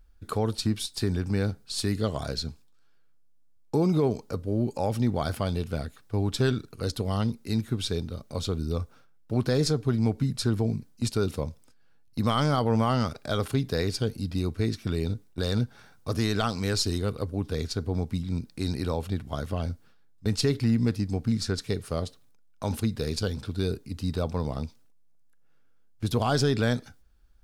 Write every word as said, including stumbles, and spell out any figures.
Korte tips til en lidt mere sikker rejse. Undgå at bruge offentlige wifi-netværk på hotel, restaurant, indkøbscenter osv. Brug data på din mobiltelefon i stedet for. I mange abonnementer er der fri data i de europæiske lande, og det er langt mere sikkert at bruge data på mobilen end et offentligt wifi. Men tjek lige med dit mobilselskab først, om fri data er inkluderet i dit abonnement. Hvis du rejser i et land,